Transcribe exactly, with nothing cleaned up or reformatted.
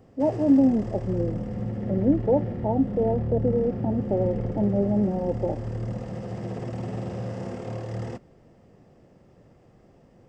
What Remains of Me, a new book on sale February twenty-third from William Morrow Books.